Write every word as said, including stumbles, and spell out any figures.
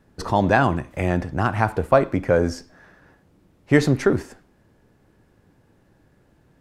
calm down and not have to fight, because here's some truth.